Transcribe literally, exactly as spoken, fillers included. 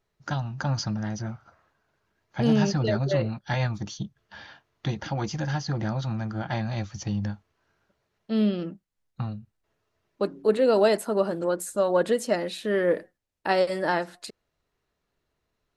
杠杠什么来着？反正它嗯，是有对对，两种 I N F T，对它我记得它是有两种那个 I N F J 的。嗯。嗯，我我这个我也测过很多次哦，我之前是 I N F J，